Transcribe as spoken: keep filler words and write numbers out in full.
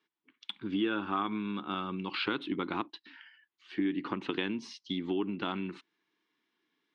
Wir haben ähm, noch Shirts über gehabt für die Konferenz. Die wurden dann